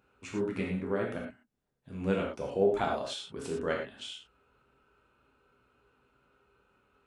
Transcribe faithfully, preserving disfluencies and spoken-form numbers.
which were beginning to ripen, and lit up the whole palace with their brightness.